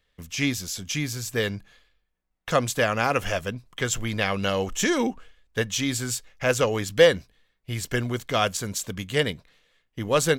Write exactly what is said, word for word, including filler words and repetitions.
of Jesus. So Jesus then comes down out of heaven, because we now know, too, that Jesus has always been. He's been with God since the beginning. He wasn't